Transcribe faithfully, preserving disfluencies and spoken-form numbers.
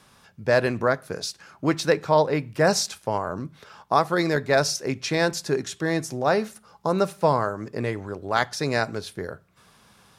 bed and breakfast, which they call a guest farm, offering their guests a chance to experience life on the farm in a relaxing atmosphere.